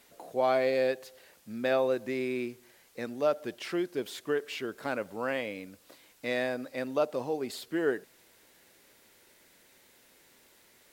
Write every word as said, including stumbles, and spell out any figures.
quiet melody, and let the truth of Scripture kind of reign, and, and let the Holy Spirit